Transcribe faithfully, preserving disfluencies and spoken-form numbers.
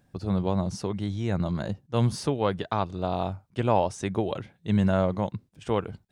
på tunnelbanan såg igenom mig. De såg alla glas igår i mina ögon. Förstår du?